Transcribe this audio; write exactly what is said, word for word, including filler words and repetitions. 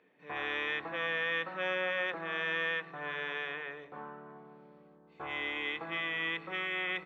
Hey, hey, hey, hey, hey. He, he, he.